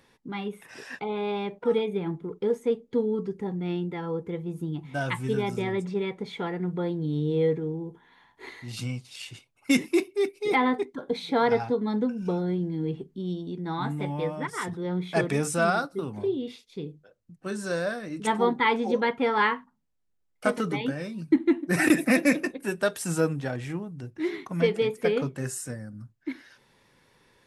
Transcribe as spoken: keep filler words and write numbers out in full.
Mas, é, por exemplo, eu sei tudo também da outra vizinha. Da A vida filha dos dela outros. direta chora no banheiro. Gente. Ela to- chora Ah, tomando banho. E, e, nossa, é nossa. pesado. É um É choro muito pesado. triste. Pois é. E Dá tipo, vontade de pô, bater lá. Você tá tá tudo bem? bem? Você tá precisando de ajuda? Como é que, que tá C V C? acontecendo?